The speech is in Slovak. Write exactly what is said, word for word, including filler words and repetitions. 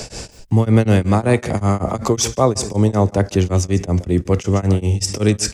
Moje meno je Marek a ako už Pali spomínal, taktiež vás vítam pri počúvaní historických